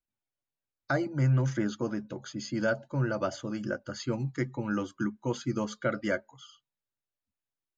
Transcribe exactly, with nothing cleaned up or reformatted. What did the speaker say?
Hay menos riesgo de toxicidad con la vasodilatación que con los glucósidos cardíacos.